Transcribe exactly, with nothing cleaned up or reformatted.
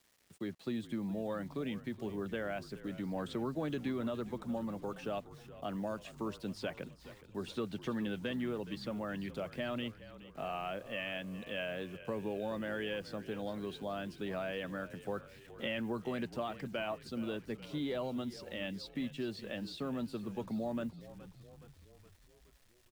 if we'd please do more, including people who were there asked if we'd do more. So we're going to do another Book of Mormon workshop on March first and second. We're still determining the venue. It'll be somewhere in Utah County uh, and uh, the Provo-Orem area, something along those lines, Lehi, American Fork. And we're going to talk about some of the, the key elements and speeches and sermons of the Book of Mormon.